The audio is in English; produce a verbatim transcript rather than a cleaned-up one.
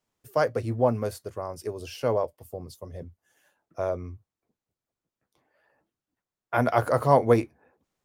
fight, but he won most of the rounds. It was a show-out performance from him. Um, and I, I can't wait